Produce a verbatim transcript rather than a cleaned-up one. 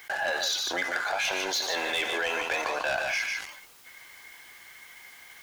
has repercussions in neighboring Bangladesh.